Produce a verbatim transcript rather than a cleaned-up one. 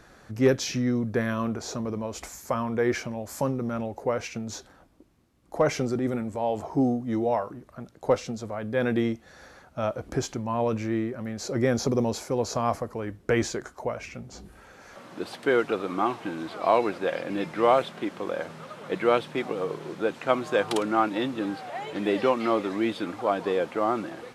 gets you down to some of the most foundational, fundamental questions, questions that even involve who you are, questions of identity, uh, epistemology. I mean, again, some of the most philosophically basic questions. The spirit of the mountain is always there, and it draws people there. It draws people that comes there who are non-Indians, and they don't know the reason why they are drawn there.